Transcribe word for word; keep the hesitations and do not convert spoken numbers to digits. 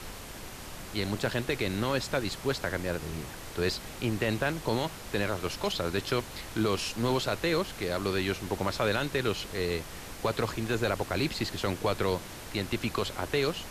Y hay mucha gente que no está dispuesta a cambiar de vida. Entonces intentan como tener las dos cosas. De hecho, los nuevos ateos, que hablo de ellos un poco más adelante, los eh, cuatro jinetes del apocalipsis, que son cuatro científicos ateos,